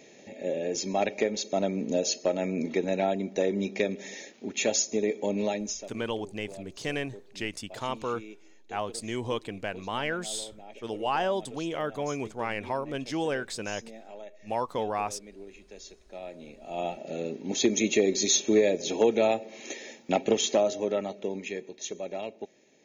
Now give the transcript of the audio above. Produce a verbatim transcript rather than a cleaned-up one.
s Markem, s panem, s panem generálním tajemníkem účastnili online. The middle with Nathan MacKinnon, J T Comper, Alex Newhook, and Ben Myers. For the Wild, we are going with Ryan Hartman, Joel Erikssonek, Marco Rossi. A musím říct, že existuje shoda, naprostá shoda na tom, že je potřeba dál